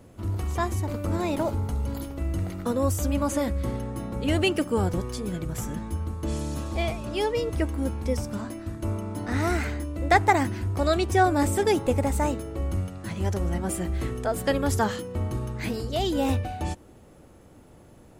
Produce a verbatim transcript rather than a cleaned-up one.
さっさと帰ろ。あの、すみません。郵便局はどっちになります？え、郵便局ですか？ああ、だったらこの道をまっすぐ行ってください。ありがとうございます。助かりました。いえいえ。